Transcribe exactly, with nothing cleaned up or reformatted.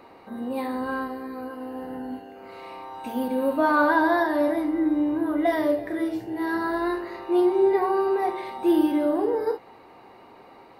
തിരുവാറന്മുള കൃഷ്ണ നിന്നോമൽ തിരു